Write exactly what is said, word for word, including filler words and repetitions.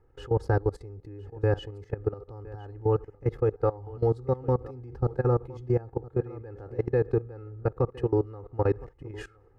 országos szintű verseny is ebből a tantárgyból egyfajta mozgalmat indíthat el a kisdiákok körében, tehát egyre többen bekapcsolódnak majd, és